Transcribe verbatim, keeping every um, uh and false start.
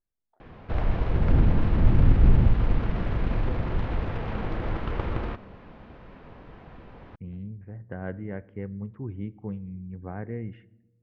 Sim, verdade. Aqui é muito rico em várias.